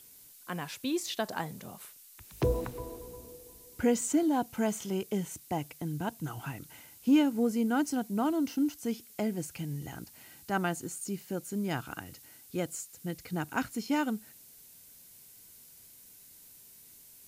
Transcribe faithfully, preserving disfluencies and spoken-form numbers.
Anna Spieß, Stadt Allendorf. Priscilla Presley is back in Bad Nauheim. Hier, wo sie neunzehnhundertneunundfünfzig Elvis kennenlernt. Damals ist sie vierzehn Jahre alt. Jetzt, mit knapp achtzig Jahren,